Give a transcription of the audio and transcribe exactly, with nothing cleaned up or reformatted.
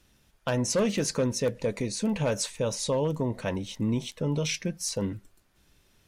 Ein solches Konzept der Gesundheitsversorgung kann ich nicht unterstützen.